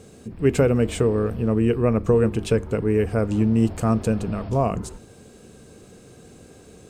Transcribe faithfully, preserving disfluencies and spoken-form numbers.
We try to make sure, you know, we run a program to check that we have unique content in our blogs.